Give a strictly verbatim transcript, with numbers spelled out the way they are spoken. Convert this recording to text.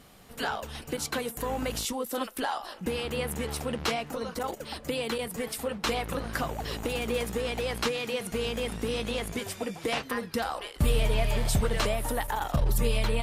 Flow. Bitch, call your phone, make sure it's on the floor. Bad ass bitch with a bag full of dope. Bad ass bitch with a bag full of coke. Bad ass, bad ass, bad ass, bad ass, bad ass bitch with a bag full of dope. Bad ass bitch with a bag full of O's. Bad ass.